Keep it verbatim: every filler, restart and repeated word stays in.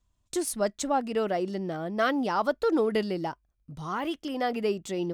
ಇಷ್ಟ್ ಸ್ವಚ್ಛವಾಗಿರೋ ರೈಲನ್ನ ನಾನ್ ಯಾವತ್ತೂ ನೋಡಿರ್ಲಿಲ್ಲ! ಭಾರೀ ಕ್ಲೀನಾಗಿದೆ ಈ ಟ್ರೈನು!